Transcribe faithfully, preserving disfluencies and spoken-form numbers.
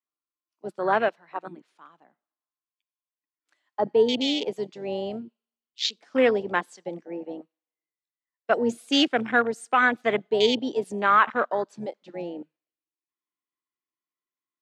was the love of her Heavenly Father. A baby is a dream. She clearly must have been grieving. But we see from her response that a baby is not her ultimate dream.